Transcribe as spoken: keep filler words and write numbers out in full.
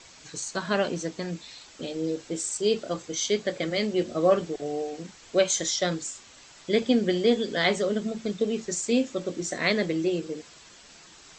في الصحراء اذا كان يعني في الصيف او في الشتاء كمان بيبقى برضو وحشة الشمس. لكن بالليل عايزة اقولك ممكن تبقي في الصيف وتبقي سقعانة بالليل.